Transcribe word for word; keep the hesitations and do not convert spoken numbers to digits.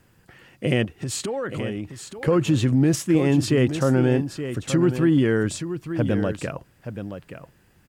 And historically, and historically coaches who've missed the N C double A tournament for two or three years have been let go. Have been let go.